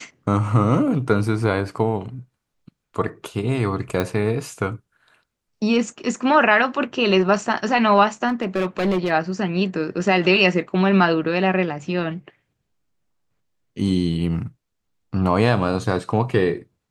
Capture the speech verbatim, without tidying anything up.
Ajá, entonces, o sea, es como, ¿por qué? ¿Por qué hace esto? Y es, es como raro porque él es bastante, o sea, no bastante, pero pues le lleva sus añitos. O sea, él debería ser como el maduro de la relación. Y no, y además, o sea, es como que